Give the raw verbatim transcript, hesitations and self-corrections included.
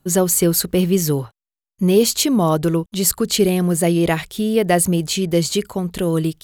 ao seu supervisor. Neste módulo, discutiremos a hierarquia das medidas de controle